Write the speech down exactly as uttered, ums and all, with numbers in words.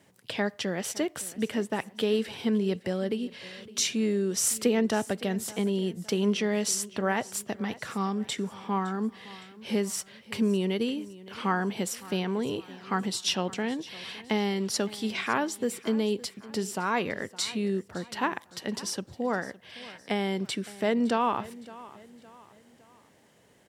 characteristics, because that gave him the ability to stand up against any dangerous threats that might come to harm his community, harm his family, harm his children. And so he has this innate desire to protect and to support and to fend off